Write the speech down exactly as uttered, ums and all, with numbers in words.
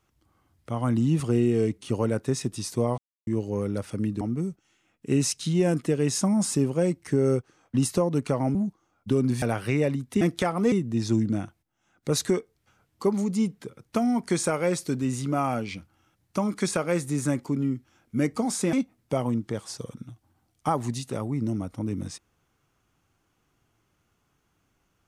par un livre et euh, qui relatait cette histoire sur euh, la famille de Carambeu. Et ce qui est intéressant, c'est vrai que l'histoire de Carambeu donne vie à la réalité incarnée des os humains. Parce que, comme vous dites, tant que ça reste des images, tant que ça reste des inconnus, mais quand c'est par une personne, ah, vous dites, ah oui, non, mais attendez, mais c'est...